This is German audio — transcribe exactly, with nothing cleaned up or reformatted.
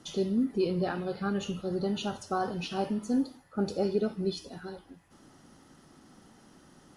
Stimmen, die in der amerikanischen Präsidentschaftswahl entscheidend sind, konnte er jedoch nicht erhalten.